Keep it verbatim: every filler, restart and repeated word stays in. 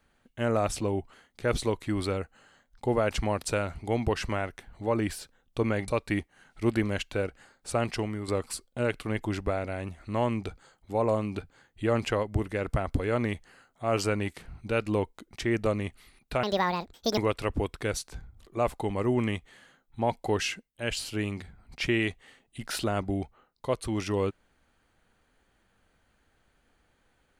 N. László, Caps Lock User, Kovács Marcell, Gombos Márk, Valisz, Tomek Tati, Rudimester, Sancho Musax, Elektronikus Bárány, Nand, Valand, Jancsa, Burgerpápa Jani, Arzenik, Deadlock, Csédani, Nyugatra Podcast, Lavko Maruni, Makkos, Estring, Csé, Xlábú, Kacúr Zsolt,